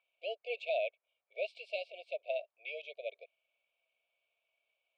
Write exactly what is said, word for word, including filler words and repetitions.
పోక్రేజ్ hot west శాసనసభ నియోజకవర్గం.